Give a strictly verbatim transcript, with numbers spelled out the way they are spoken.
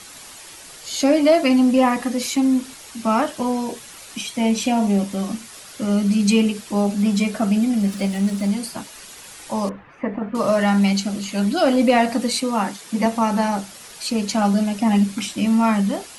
Şöyle benim bir arkadaşım var. O işte şey alıyordu. e, D J'lik bu D J kabini mi deniyor ne deniyorsa. O setup'ı öğrenmeye çalışıyordu. Öyle bir arkadaşı var. Bir defa da şey çaldığı mekana gitmişliğim vardı.